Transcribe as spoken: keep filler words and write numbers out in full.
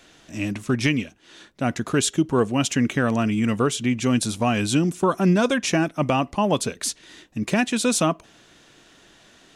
and Virginia. Doctor Chris Cooper of Western Carolina University joins us via Zoom for another chat about politics and catches us up